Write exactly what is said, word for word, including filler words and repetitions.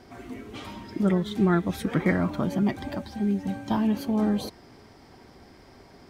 Little Marvel superhero toys I might pick up some of these, like dinosaurs.